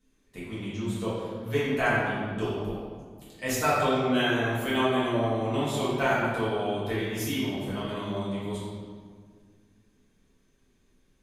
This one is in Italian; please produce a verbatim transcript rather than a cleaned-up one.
quindi giusto vent'anni dopo. È stato un, un fenomeno non soltanto televisivo, un fenomeno di